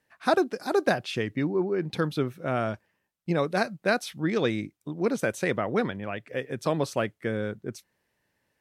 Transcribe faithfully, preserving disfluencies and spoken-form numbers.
How did how did that shape you in terms of, uh, you know, that that's really, what does that say about women? You're like, it's almost like uh, it's